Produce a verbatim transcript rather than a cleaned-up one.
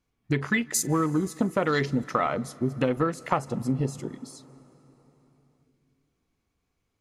The Creeks were a loose confederation of tribes with diverse customs and histories.